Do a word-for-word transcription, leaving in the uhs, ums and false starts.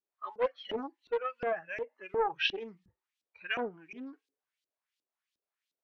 Han var kjent for å være et råskinn, krangling